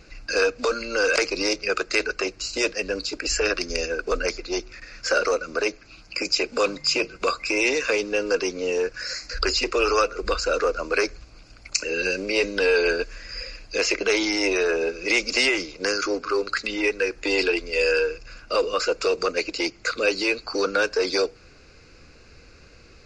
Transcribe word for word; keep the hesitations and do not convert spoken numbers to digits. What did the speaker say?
បនឯករាជ្យប្រទេសដទៃទៀតហើយនឹងជាពិសេសបនឯករាជ្យសហរដ្ឋអាមេរិកគឺជាបនជាតិរបស់គេហើយនឹងប្រជាពលរដ្ឋរបស់សហរដ្ឋអាមេរិកមានសេចក្តីរីករាយនៅរួមរំគ្នានៅពេលអបអរសាទរបនឯករាជ្យខ្មែរយើងគួរនៅតែយក